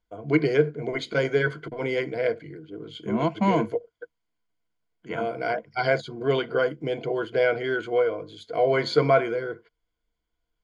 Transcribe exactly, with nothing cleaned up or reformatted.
Uh, we did, and we stayed there for twenty-eight and a half years. It was, it was mm-hmm. good for us. Yeah. Uh, and I, I had some really great mentors down here as well. Just always somebody there